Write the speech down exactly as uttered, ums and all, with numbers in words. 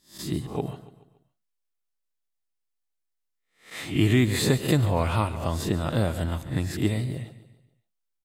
I-H. I ryggsäcken har Halvan sina övernattningsgrejer.